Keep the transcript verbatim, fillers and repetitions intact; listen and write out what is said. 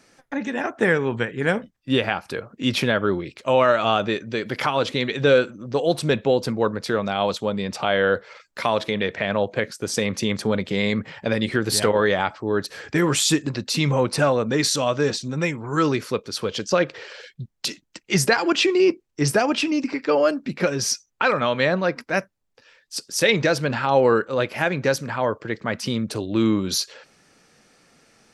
gotta get out there a little bit, you know? You have to each and every week. Or uh, the, the the college game, the the ultimate bulletin board material now is when the entire college game day panel picks the same team to win a game, and then you hear the yeah. story afterwards. They were sitting at the team hotel and they saw this, and then they really flipped the switch. It's like, is that what you need? Is that what you need to get going? Because I don't know, man. Like that, saying Desmond Howard, like having Desmond Howard predict my team to lose